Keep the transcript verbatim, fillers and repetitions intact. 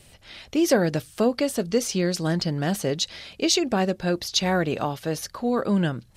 These are the focus of this year's Lenten message, issued by the Pope's charity office, Cor Unum.